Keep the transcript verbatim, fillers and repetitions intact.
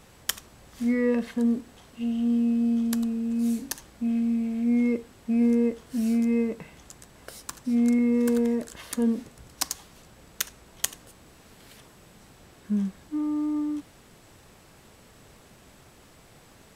月份月月月月月份，嗯嗯。